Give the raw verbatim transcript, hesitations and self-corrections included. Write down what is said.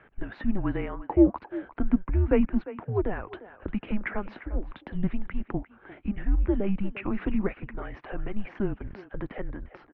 No sooner were they uncorked than the blue vapours poured out and became transformed to living people, in whom the lady joyfully recognised her many servants and attendants.